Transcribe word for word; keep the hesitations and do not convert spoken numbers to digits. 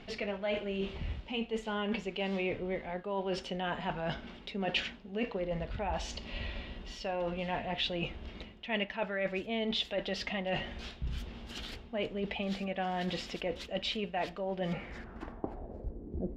I'm just going to lightly paint this on because, again, we we're, our goal was to not have a too much liquid in the crust. So you're not actually trying to cover every inch, but just kind of lightly painting it on just to get achieve that golden